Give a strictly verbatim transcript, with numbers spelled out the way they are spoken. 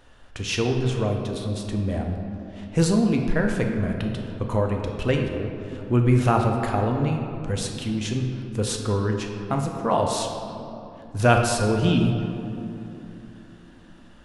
To show his righteousness to men, his only perfect method, according to Plato, will be that of calumny, persecution, the scourge, and the cross. That so he,